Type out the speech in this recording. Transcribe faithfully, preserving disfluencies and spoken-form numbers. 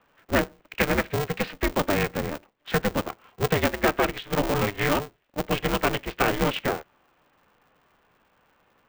Ναι, και δεν ευθύνεται σε τίποτα η εταιρεία του. Σε τίποτα. Ούτε για την κατάργηση δρομολογίων, όπως γινόταν εκεί στα Λιώσια